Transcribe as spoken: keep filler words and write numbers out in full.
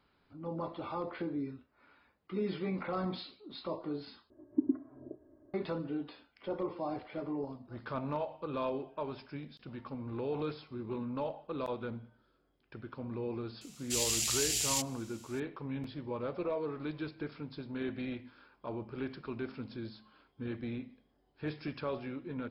no matter how trivial. Please ring Crime Stoppers eight hundred, five five five, one one one. We cannot allow our streets to become lawless. We will not allow them to become lawless. We are a great town with a great community. Whatever our religious differences may be, our political differences may be, history tells you in a